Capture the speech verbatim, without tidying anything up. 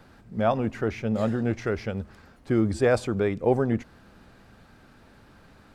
malnutrition, undernutrition, to exacerbate overnutrition.